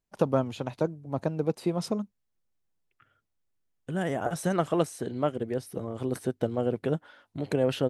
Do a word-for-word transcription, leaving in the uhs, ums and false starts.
طب مش هنحتاج مكان نبات فيه مثلا؟ لا يا اصل احنا نخلص المغرب يا اسطى، نخلص ستة المغرب كده. ممكن يا باشا